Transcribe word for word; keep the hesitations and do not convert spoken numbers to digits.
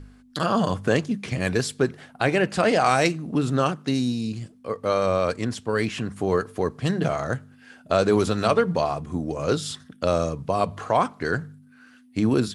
Oh, thank you, Candace. But I got to tell you, I was not the uh, inspiration for for Pindar. Uh, there was another Bob who was uh, Bob Proctor. He was